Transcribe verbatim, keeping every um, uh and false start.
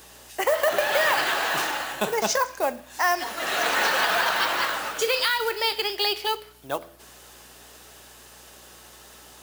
With a shotgun. Um, do you think I would make it in Glee Club? Nope.